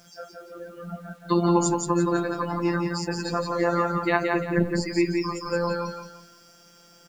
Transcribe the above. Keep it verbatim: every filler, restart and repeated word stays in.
Todos los usos de la economía se desarrollaron ya desde el civismo judeo.